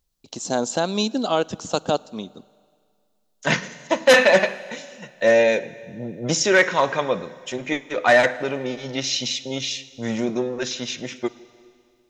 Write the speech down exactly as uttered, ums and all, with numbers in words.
Peki sen sen miydin, artık sakat mıydın? Ee, bir süre kalkamadım. Çünkü ayaklarım iyice şişmiş, vücudum da şişmiş.